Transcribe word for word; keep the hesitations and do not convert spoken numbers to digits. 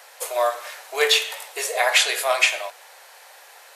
form, which is actually functional.